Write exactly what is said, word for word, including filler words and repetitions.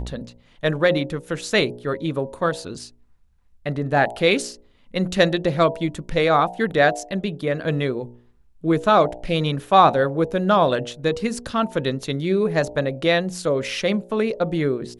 repentant and ready to forsake your evil courses, and in that case, intended to help you to pay off your debts and begin anew, without paining Father with the knowledge that his confidence in you has been again so shamefully abused.